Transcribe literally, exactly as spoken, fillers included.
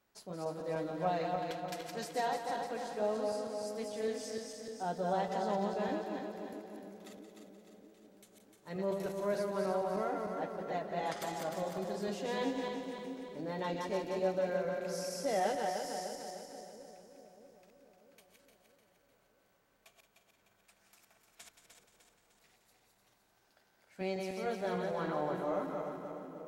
This one over there on the right. The stat that push those stitches, uh, the latch is open. I move the first one over, I put that back into holding position, and then I take the other six, transfer them one over,